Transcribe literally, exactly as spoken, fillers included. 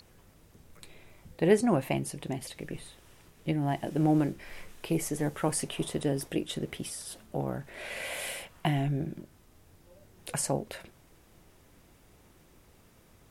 There is no offence of domestic abuse. You know, like at the moment, cases are prosecuted as breach of the peace or um, assault.